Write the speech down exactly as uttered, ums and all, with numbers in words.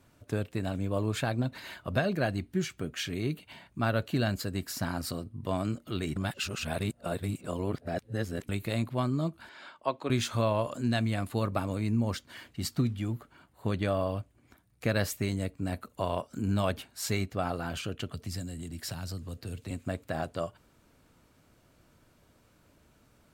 történelmi valóságnak. A belgrádi püspökség már a kilencedik században létmásosári alól, tehát ezerlékeink vannak, akkor is, ha nem ilyen formában, mint most, hisz tudjuk, hogy a keresztényeknek a nagy szétválása csak a tizenegyedik században történt meg, tehát a